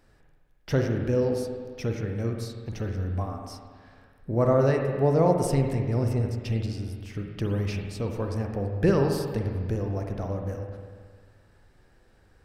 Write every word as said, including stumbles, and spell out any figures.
Treasury bills, Treasury notes, and Treasury bonds. What are they? Well, they're all the same thing. The only thing that changes is duration. So, for example, bills, think of a bill like a dollar bill.